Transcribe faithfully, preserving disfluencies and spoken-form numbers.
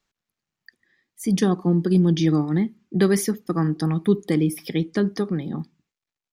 Si gioca un primo girone dove si affrontano tutte le iscritte al torneo.